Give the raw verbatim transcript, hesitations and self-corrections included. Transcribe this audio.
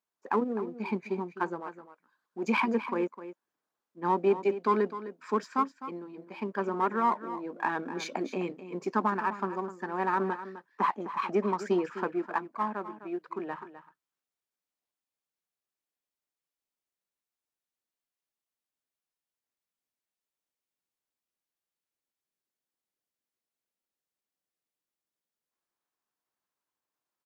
أو إنه يمتحن فيهم كذا مرّة، ودي حاجة كويسة إن هو بيدّي الطالب فرصة إنه يمتحن كذا مرّة ويبقى مش قلقان. أنتِ طبعًا عارفة نظام الثانوية العامة تح تحديد مصير، فبيبقى مكهرب البيوت كلّها.